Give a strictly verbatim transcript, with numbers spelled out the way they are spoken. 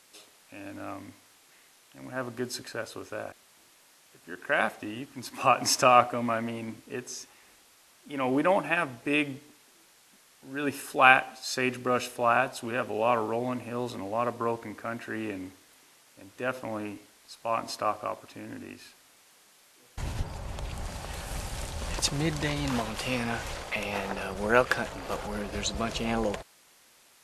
and, um, and we have a good success with that. If you're crafty, you can spot and stock them. I mean, it's, you know, we don't have big, really flat sagebrush flats. We have a lot of rolling hills and a lot of broken country, and, and definitely spot and stock opportunities. It's midday in Montana, and uh, we're elk hunting, but we're, there's a bunch of antelope